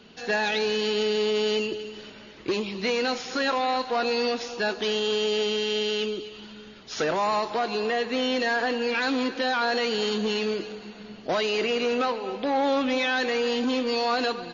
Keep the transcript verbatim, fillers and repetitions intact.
نستعين اهدنا الصراط المستقيم صراط الذين أنعمت عليهم غير المغضوب عليهم ولا الضالين.